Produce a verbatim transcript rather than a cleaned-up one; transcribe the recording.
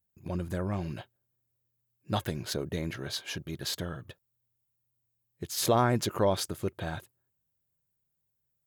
one of their own. Nothing so dangerous should be disturbed. It slides across the footpath.